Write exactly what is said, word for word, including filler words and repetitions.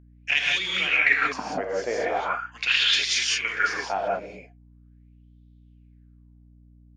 Ond